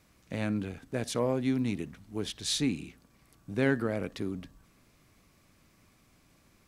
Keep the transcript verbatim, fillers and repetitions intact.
And that's all you needed, was to see their gratitude